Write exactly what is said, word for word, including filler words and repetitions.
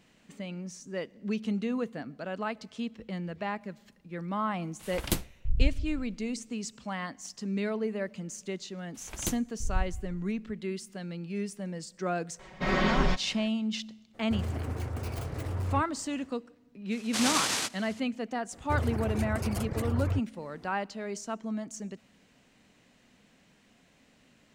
things that we can do with them. But I'd like to keep in the back of your minds that if you reduce these plants to merely their constituents, synthesize them, reproduce them, and use them as drugs, you've not changed anything. Pharmaceutical, you, you've not. And I think that that's partly what American people are looking for, dietary supplements and